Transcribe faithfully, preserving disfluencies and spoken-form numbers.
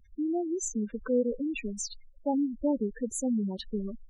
You may listen with greater interest than Betty could somewhat feel.